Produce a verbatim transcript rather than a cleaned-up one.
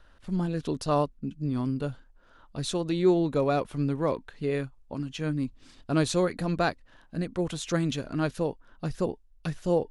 From my little tartan yonder, I saw the yawl go out from the rock here on a journey, and I saw it come back, and it brought a stranger, and I thought, I thought, I thought,